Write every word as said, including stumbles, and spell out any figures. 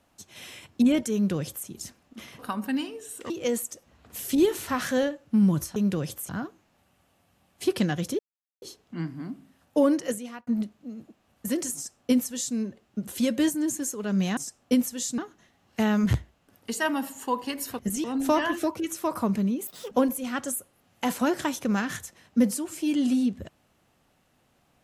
ihr Ding durchzieht. Companies? Sie ist vierfache Mutter. Ding durchzieht. Vier Kinder, richtig? Mhm. Und sie hatten, sind es inzwischen vier Businesses oder mehr? Inzwischen, ähm, ich sag mal, four kids, four, sie, four, four kids, four companies. Und sie hat es erfolgreich gemacht mit so viel Liebe.